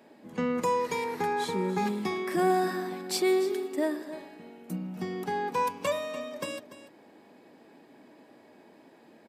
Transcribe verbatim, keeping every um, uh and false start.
是可知的。